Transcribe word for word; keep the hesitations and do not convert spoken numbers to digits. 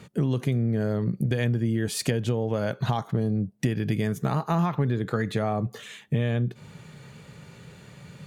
looking um, the end of the year schedule that Hockman did it against. Now, Hockman did a great job, and